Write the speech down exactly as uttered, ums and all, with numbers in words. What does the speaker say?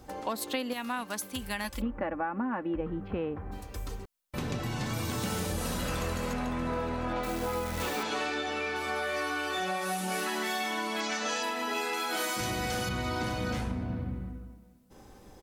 ઓસ્ટ્રેલિયામાં વસ્તી ગણતરી કરવામાં આવી રહી છે.